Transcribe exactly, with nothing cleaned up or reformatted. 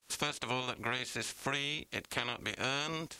First of all, that grace is free, it cannot be earned.